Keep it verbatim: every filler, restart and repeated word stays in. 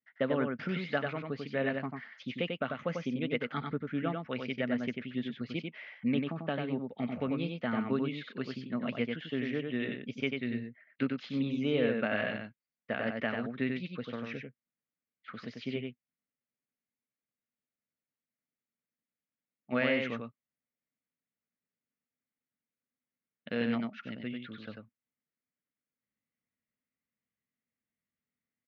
d'avoir le plus d'argent possible à la fin. Ce qui fait que parfois, c'est mieux d'être un peu plus lent pour essayer d'amasser le plus de sous possible. Mais quand tu arrives en premier, tu as un bonus aussi. Donc, il y a tout ce jeu d'essayer de, d'optimiser euh, bah, ta, ta route de vie quoi, sur le jeu. Je trouve ça stylé. Ouais, je vois. Euh, non, je connais pas du tout ça.